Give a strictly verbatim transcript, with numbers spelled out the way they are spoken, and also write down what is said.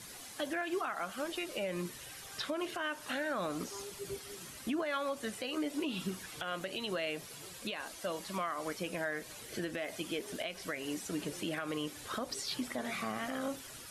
Like, girl, you are one hundred twenty-five pounds. You weigh almost the same as me. Um, but anyway, yeah, so tomorrow we're taking her to the vet to get some x-rays so we can see how many pups she's gonna have.